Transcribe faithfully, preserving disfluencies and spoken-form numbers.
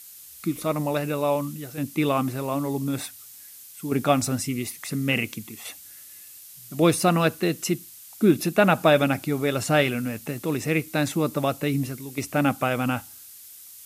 kyllä sanomalehdellä on ja sen tilaamisella on ollut myös suuri kansansivistyksen merkitys. Voisi sanoa, että, että sit, kyllä se tänä päivänäkin on vielä säilynyt, että, että olisi erittäin suotavaa, että ihmiset lukisivat tänä päivänä